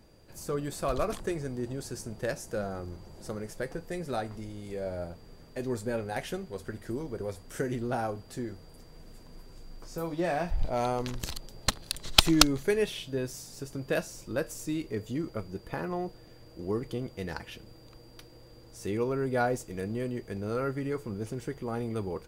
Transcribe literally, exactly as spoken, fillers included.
So you saw a lot of things in the new system test, um, some unexpected things like the uh, Edwards bell in action was pretty cool, but it was pretty loud too. So yeah, um, to finish this system test, let's see a view of the panel working in action. See you later guys in a new, another video from Vincent Trick Lining the board.